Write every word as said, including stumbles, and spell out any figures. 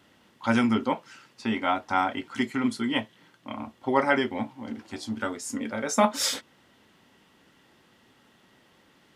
과정들도 저희가 다 이 커리큘럼 속에 어, 포괄하려고 이렇게 준비를 하고 있습니다. 그래서